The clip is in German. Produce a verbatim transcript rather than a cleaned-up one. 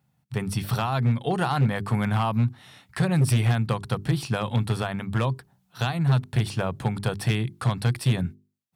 Wenn Sie Fragen oder Anmerkungen haben, können Sie Herrn Doktor Pichler unter seinem Blog reinhard pichler punkt a t kontaktieren.